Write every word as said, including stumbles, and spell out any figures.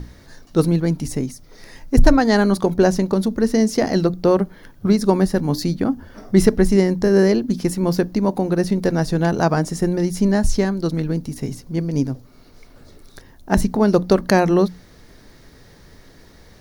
dos mil veintiséis. Esta mañana nos complacen con su presencia el doctor Luis Gómez Hermosillo, vicepresidente del vigésimo séptimo Congreso Internacional Avances en Medicina, SIAM dos mil veintiséis. Bienvenido. Así como el doctor Carlos